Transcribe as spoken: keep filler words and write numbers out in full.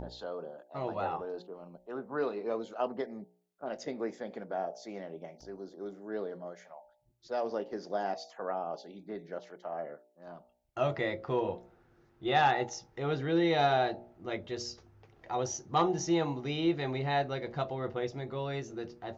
Minnesota. And oh like wow! Was doing, it was really. I was. I'm getting kind of tingly thinking about seeing it again because it was. It was really emotional. So that was like his last hurrah. So he did just retire. Yeah. Okay. Cool. Yeah. It's. It was really uh like just. I was bummed to see him leave, and we had like a couple replacement goalies that I